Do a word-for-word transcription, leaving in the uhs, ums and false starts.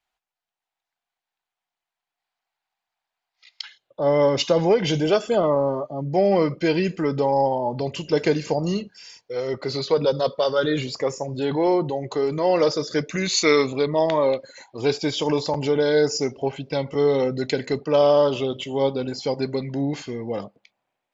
Euh, je t'avouerai que j'ai déjà fait un, un bon euh, périple dans, dans toute la Californie, euh, que ce soit de la Napa Valley jusqu'à San Diego. Donc euh, non, là, ça serait plus euh, vraiment euh, rester sur Los Angeles, euh, profiter un peu euh, de quelques plages, tu vois, d'aller se faire des bonnes bouffes, euh, voilà.